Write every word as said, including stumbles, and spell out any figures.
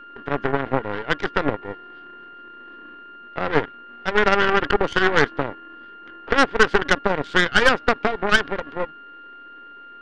Trato mejor hoy. Aquí está loco. A ver, a ver, a ver, a ver cómo se dio esto. Refres el catorce. Allá está Paul Bryant por, por